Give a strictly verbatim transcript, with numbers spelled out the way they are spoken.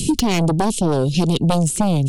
Peter and the buffalo hadn't been seen